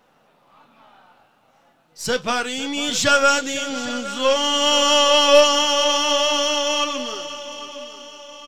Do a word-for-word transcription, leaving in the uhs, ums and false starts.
سپری می شود این ظلم